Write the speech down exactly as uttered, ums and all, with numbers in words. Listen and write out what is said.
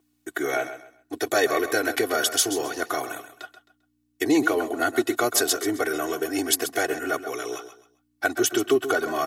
Nykyään, mutta päivä oli täynnä keväistä suloa ja kauneutta. Ja niin kauan kun hän piti katsensa ympärillä olevien ihmisten päiden yläpuolella, hän pystyi tutkailemaan